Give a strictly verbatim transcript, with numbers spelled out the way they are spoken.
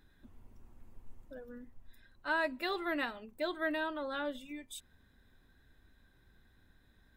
Whatever. Uh, Guild Renown. Guild Renown allows you to